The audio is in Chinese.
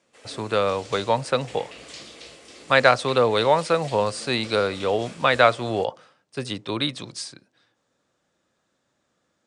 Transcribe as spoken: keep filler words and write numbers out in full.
叔的微光生活，麦大叔的微光生活是一个由麦大叔我自己独立主持，